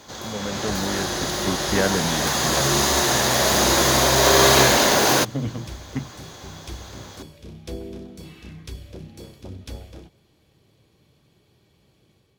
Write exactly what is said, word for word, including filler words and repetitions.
Un momento muy crucial en mi